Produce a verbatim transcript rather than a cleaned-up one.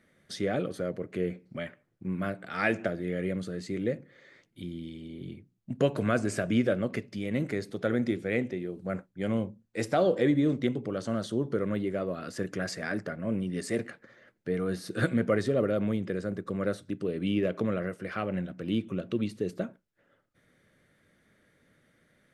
social, o sea, porque, bueno, más altas llegaríamos a decirle, y un poco más de esa vida, ¿no? Que tienen, que es totalmente diferente. Yo, bueno, yo no he estado, he vivido un tiempo por la zona sur, pero no he llegado a ser clase alta, ¿no? Ni de cerca. Pero es, me pareció la verdad muy interesante cómo era su tipo de vida, cómo la reflejaban en la película. ¿Tú viste esta?